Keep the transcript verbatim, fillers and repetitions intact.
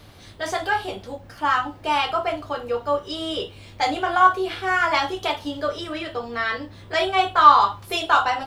แล้วฉันก็เห็นทุกครั้งแกก็เป็นคนยกเก้าอี้แต่นี่มันรอบที่ห้าแล้วที่แกทิ้งเก้าอี้ไว้อยู่ตรงนั้นแล้วยังไงต่อซีนต่อไปมัน